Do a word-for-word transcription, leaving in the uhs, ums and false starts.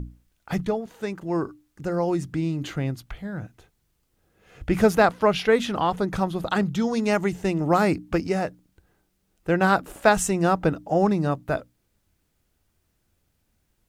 I don't think we're they're always being transparent. Because that frustration often comes with, I'm doing everything right, but yet they're not fessing up and owning up that